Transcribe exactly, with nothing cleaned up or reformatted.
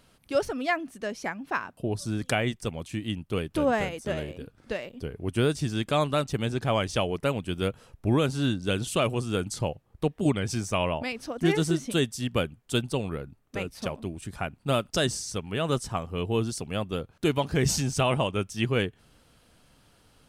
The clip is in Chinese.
有什么样子的想法，或是该怎么去应对等等之类的。对 对, 对，我觉得其实刚刚当前面是开玩笑，我但我觉得不论是人帅或是人丑都不能性骚扰，没错，因为这是最基本尊重人的角度去看。那在什么样的场合或者是什么样的对方可以性骚扰的机会，